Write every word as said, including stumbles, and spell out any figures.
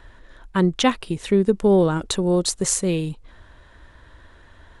and Jackie threw the ball out towards the sea.